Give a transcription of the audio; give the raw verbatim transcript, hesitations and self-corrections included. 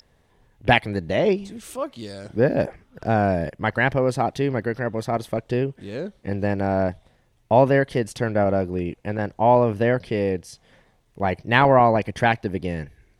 Back in the day. Dude, fuck yeah. Yeah. Uh, my grandpa was hot too. My great-grandpa was hot as fuck too. Yeah. And then uh, all their kids turned out ugly. And then all of their kids, like, now we're all, like, attractive again.